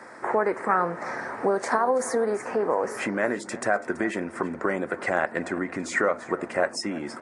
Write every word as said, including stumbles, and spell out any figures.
Ported from will travel through these cables. She managed to tap the vision from the brain of a cat and to reconstruct what the cat sees.